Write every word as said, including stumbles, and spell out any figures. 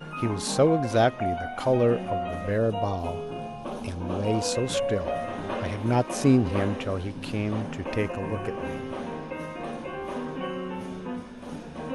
He was so exactly the color of the bare bough, and lay so still. I had not seen him till he came to take a look at me.